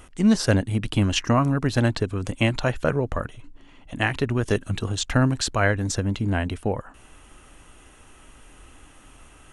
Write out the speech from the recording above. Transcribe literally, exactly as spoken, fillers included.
In the Senate, he became a strong representative of the Anti-Federal Party and acted with it until his term expired in seventeen ninety-four.